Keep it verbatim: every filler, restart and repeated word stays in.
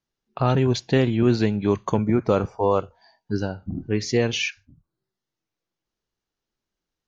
Are you still using your computer for the research?